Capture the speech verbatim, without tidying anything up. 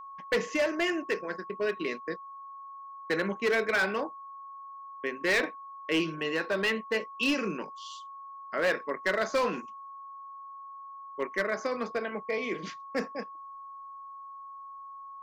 Especialmente con este tipo de clientes, tenemos que ir al grano, vender e inmediatamente irnos. A ver, ¿por qué razón? ¿Por qué razón nos tenemos que ir?